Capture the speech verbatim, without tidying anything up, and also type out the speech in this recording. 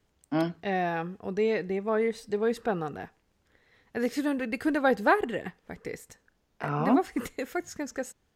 Mm. Eh, och det, det, var ju, det var ju spännande. Det kunde, det kunde varit värre faktiskt. Ja. Det var det är faktiskt ganska